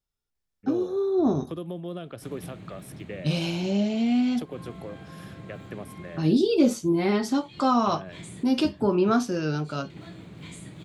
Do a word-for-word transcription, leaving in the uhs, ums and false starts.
もう子供もなんかすごいサッカー好きで、えー、ちょこちょこやってますね。あ、いいですね。サッカー、はい、ね、結構見ます。なんか